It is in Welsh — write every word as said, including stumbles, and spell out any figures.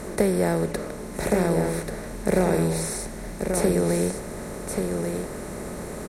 deuawd, prawf, roes, teulu, teulu.